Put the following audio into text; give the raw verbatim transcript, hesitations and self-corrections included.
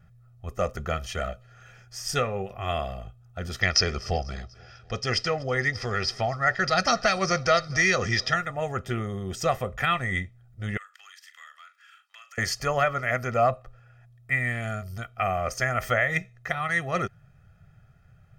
without the gunshot. So uh, I just can't say the full name. But they're still waiting for his phone records. I thought that was a done deal. He's turned them over to Suffolk County, New York Police Department. But they still haven't ended up in uh, Santa Fe County. What is